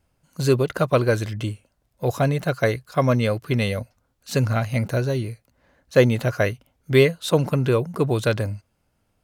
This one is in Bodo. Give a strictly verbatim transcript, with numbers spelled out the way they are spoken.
जोबोद खाफाल गाज्रिदि अखानि थाखाय खामानियाव फैनायाव जोंहा हेंथा जायो, जायनि थाखाय बे समखोन्दोआव गोबाव जादों।